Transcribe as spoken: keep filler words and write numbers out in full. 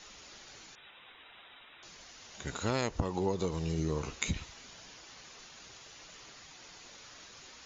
Какая погода в Нью-Йорке?